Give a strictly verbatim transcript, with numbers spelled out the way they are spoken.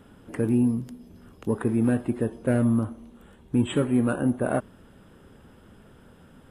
كريم وكلماتك التامة من شر ما أنت